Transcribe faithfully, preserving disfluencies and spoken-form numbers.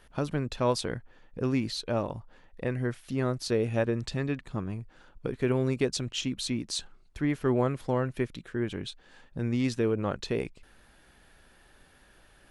Husband tells her, Elise, Elle, and her fiancé had intended coming, but could only get some cheap seats, three for one floor and fifty cruisers, and these they would not take.